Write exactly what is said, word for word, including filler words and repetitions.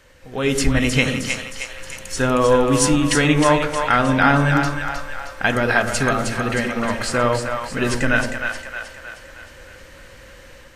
Way too many kings. So we see Draining Rock, Island, Island. I'd rather have two islands for the Draining Rock, so we're just gonna